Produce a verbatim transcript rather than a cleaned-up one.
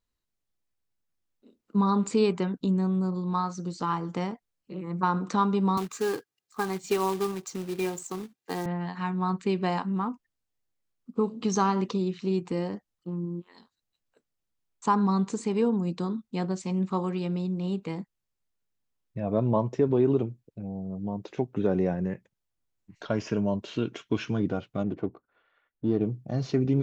Mantı yedim, inanılmaz güzeldi. Eee, ben tam bir mantı fanatiği olduğum için biliyorsun, eee, her mantıyı beğenmem. Çok güzeldi, keyifliydi. Imm, sen mantı seviyor muydun ya da senin favori yemeğin neydi? Ya ben mantıya bayılırım. Ee, mantı çok güzel yani. Kayseri mantısı çok hoşuma gider. Ben de çok yerim. En sevdiğim